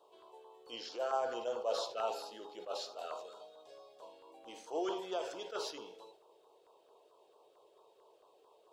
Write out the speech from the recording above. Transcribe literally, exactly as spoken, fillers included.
e já me não bastasse o que bastava. E foi-lhe a vida assim.